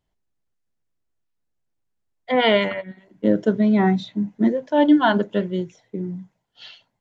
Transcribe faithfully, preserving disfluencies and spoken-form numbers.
É, eu também acho. Mas eu tô animada pra ver esse filme.